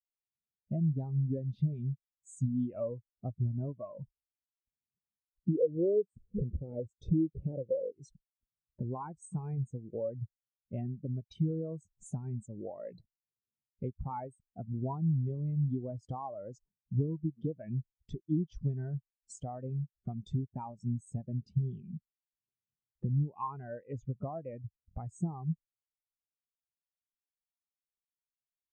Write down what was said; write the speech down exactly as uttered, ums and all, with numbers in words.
and Yang Yuancheng, C E O of Lenovo. The awards comprise two categories, the Life Science Award and the Materials Science Award. A prize of one million U S dollars will be given to each winner starting from two thousand seventeen. The new honor is regarded by some